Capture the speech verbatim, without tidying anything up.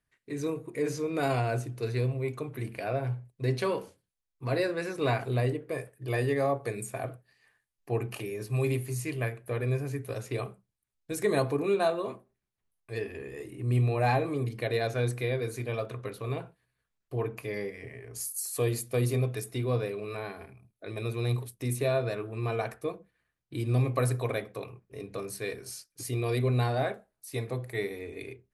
Es un, es una situación muy complicada. De hecho, varias veces la, la he, pe- la he llegado a pensar porque es muy difícil actuar en esa situación. Es que, mira, por un lado, eh, mi moral me indicaría, ¿sabes qué? Decirle a la otra persona porque soy, estoy siendo testigo de una, al menos de una injusticia, de algún mal acto, y no me parece correcto. Entonces, si no digo nada, siento que